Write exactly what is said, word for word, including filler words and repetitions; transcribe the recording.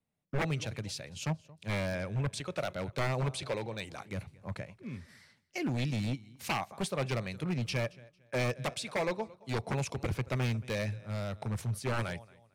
uomo in cerca di senso, eh, uno psicoterapeuta, uno psicologo nei lager, ok? Mm. E lui lì fa questo ragionamento, lui dice, eh, da psicologo io conosco perfettamente eh, come funziona